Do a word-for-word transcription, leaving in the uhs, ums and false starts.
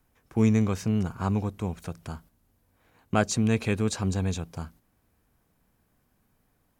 보이는 것은 아무것도 없었다. 마침내 개도 잠잠해졌다.